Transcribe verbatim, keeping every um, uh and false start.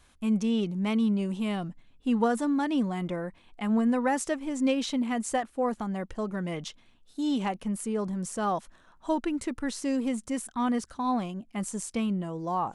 Indeed, many knew him. He was a moneylender, and when the rest of his nation had set forth on their pilgrimage, he had concealed himself, hoping to pursue his dishonest calling and sustain no loss.